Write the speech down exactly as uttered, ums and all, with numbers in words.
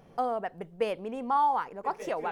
เออแบบเบสมินิมอลอ่ะแล้วก็เขียวแบบ